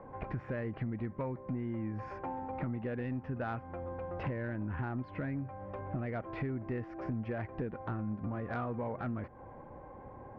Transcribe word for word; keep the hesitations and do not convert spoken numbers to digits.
to say, can we do both knees? Can we get into that tear in the hamstring? And I got two discs injected, and my elbow and my